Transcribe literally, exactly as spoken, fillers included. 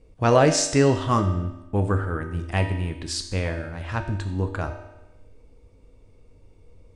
While I still hung over her in the agony of despair, I happened to look up.